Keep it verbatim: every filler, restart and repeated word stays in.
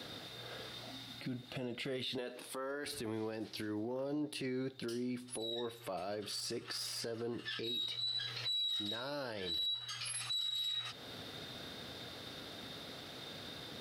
Good penetration at the first, and we went through one, two, three, four, five, six, seven, eight, nine.